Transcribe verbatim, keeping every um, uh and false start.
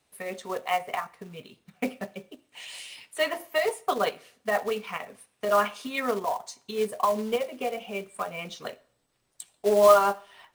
refer to it as our committee. Okay. So the first belief that we have that I hear a lot is I'll never get ahead financially, or